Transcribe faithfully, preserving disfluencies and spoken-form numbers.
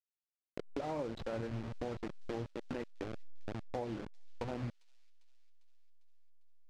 Flowers are in more exposed nature and pollen.